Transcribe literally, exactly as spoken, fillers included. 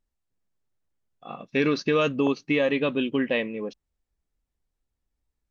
आ, फिर उसके बाद दोस्ती यारी का बिल्कुल टाइम नहीं बचा।